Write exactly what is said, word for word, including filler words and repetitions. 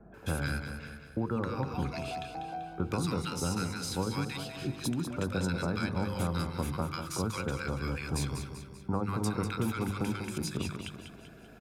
oder auch nicht. Besonders sangfreudig ist gut bei seinen beiden Aufnahmen von Bachs Goldberg-Variationen neunzehnhundertfünfundfünfzig und